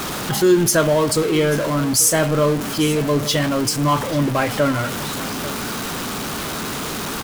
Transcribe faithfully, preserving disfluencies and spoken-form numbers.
The films have also aired on several cable channels not owned by Turner.